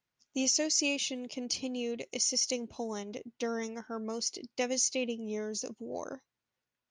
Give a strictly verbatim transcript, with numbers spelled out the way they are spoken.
The association continued assisting Poland during her most devastating years of war.